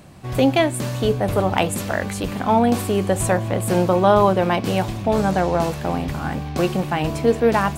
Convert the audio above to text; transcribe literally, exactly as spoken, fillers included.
Think of teeth as little icebergs. You can only see the surface, and below there might be a whole nother world going on. We can find tooth root abscess